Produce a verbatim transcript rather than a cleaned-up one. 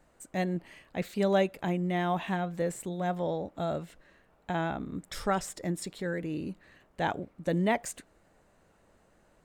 And I feel like I now have this level of um, trust and security that the next